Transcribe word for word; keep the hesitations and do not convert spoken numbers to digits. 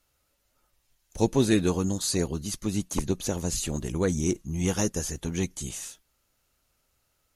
Proposer de renoncer au dispositif d'observation des loyers nuirait à cet objectif.